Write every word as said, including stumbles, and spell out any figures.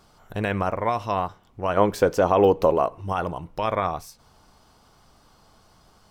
enemmän rahaa vai onko se, että sä haluat olla maailman paras?